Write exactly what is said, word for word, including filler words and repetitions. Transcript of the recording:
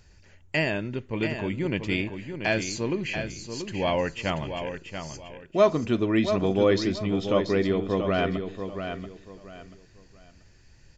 and political and unity, political unity as solutions, as solutions to our challenges. To our challenges. Welcome to the Reasonable Welcome Voices Reasonable News Talk Radio, Radio program. program.